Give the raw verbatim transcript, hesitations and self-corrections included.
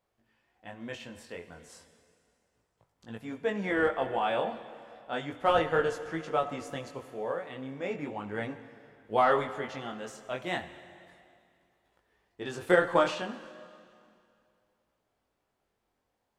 and mission statements. And if you've been here a while, uh, you've probably heard us preach about these things before, and you may be wondering, why are we preaching on this again? It is a fair question.